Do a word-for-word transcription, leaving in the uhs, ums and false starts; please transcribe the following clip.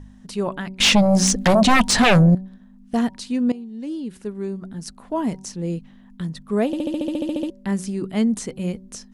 your actions and your tone, that you may leave the room as quietly and gracefully as you enter it.